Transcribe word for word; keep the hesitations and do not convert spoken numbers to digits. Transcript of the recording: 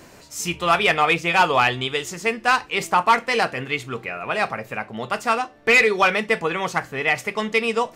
Si todavía no habéis llegado al nivel sesenta, esta parte la tendréis bloqueada, ¿vale? Aparecerá como tachada, pero igualmente podremos acceder a este contenido